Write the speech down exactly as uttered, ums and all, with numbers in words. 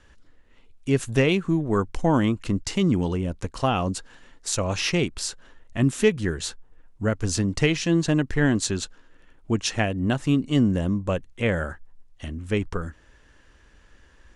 If they who were poring continually at the clouds saw shapes and figures, representations and appearances, which had nothing in them but air and vapor.